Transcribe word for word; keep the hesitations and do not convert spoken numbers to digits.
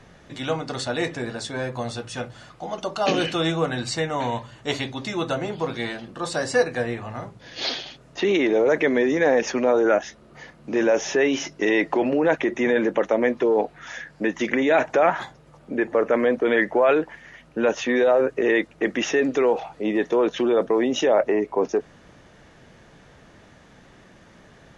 kilómetros al este de la ciudad de Concepción. ¿Cómo ha tocado esto, digo, en el seno ejecutivo también? Porque roza de cerca, digo, ¿no? Sí, la verdad que Medina es una de las de las seis eh, comunas que tiene el departamento de Chicligasta, departamento en el cual la ciudad eh, epicentro y de todo el sur de la provincia es Concepción.